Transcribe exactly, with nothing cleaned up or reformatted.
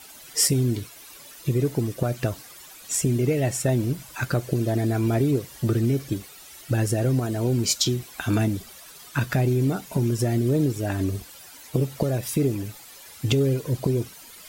Sindi ebiro kumukwataho Cinderella Sanyu akakundana na Mario Brunetti bazaara omwana w'omwishiki Amani. Akarima omuzaani w'emizaano orikukola firimu Joel Okuyo